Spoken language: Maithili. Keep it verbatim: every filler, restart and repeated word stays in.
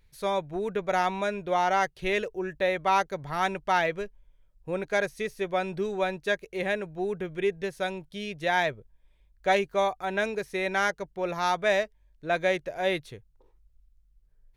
सँ बूढ़ ब्राह्मण द्वारा खेल उलटयबाक भान पाबि हुनकर शिष्य बंधु वंशक एहन बूढ़ वृद्ध सङ की जायब, कहि कऽ अनङ्ग सेनाक पोल्हाबय लगैत अछि।